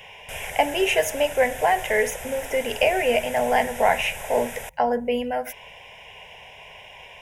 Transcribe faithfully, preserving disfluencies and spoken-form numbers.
Ambitious migrant planters moved to the area in a land rush called Alabama.